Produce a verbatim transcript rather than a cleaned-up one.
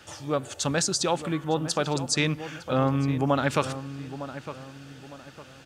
zur Messe ist die aufgelegt worden, zweitausendzehn, ähm, wo man einfach